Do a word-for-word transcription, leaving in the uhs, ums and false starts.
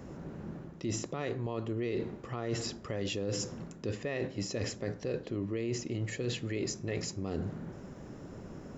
Despite moderate price pressures, the Fed is expected to raise interest rates next month.